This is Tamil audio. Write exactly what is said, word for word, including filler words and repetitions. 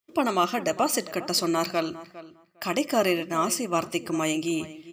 பணமாக டெபாசிட் கட்ட சொன்னார்கள். கடைக்காரரின் ஆசை வார்த்தைக்கு மயங்கி